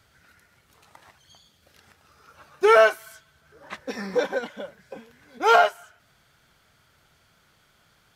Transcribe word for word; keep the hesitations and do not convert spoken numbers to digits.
This! This!